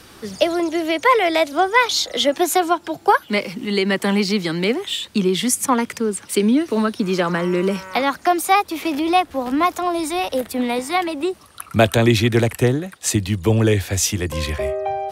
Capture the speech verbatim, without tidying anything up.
Et vous ne buvez pas le lait de vos vaches? Je peux savoir pourquoi? Mais le lait matin léger vient de mes vaches. Il est juste sans lactose. C'est mieux pour moi qui digère mal le lait. Alors comme ça, tu fais du lait pour matin léger et tu me l'as jamais dit. Matin léger de Lactel, c'est du bon lait facile à digérer.